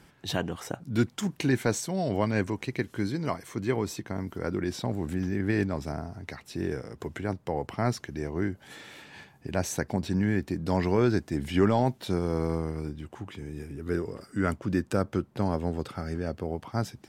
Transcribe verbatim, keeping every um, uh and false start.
J'adore ça. De toutes les façons, on va en évoquer quelques-unes. Alors, il faut dire aussi quand même qu'adolescent, vous vivez dans un quartier populaire de Port-au-Prince, que les rues, hélas, ça continue, étaient dangereuses, étaient violentes. Euh, du coup, il y avait eu un coup d'État peu de temps avant votre arrivée à Port-au-Prince. C'était